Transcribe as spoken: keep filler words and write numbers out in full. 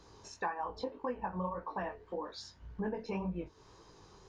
style typically have lower clamp force, limiting the